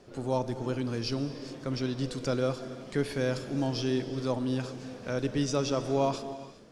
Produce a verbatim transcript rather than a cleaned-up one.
Pouvoir découvrir une région, comme je l'ai dit tout à l'heure, que faire, où manger, où dormir, euh, les paysages à voir.